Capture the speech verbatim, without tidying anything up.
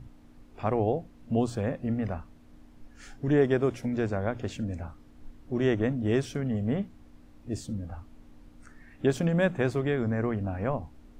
바로 모세입니다. 우리에게도 중재자가 계십니다. 우리에겐 예수님이 있습니다. 예수님의 대속의 은혜로 인하여